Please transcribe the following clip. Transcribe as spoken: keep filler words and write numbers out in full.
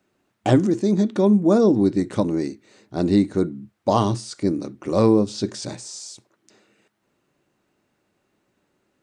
Everything had gone well with the economy, and he could bask in the glow of success.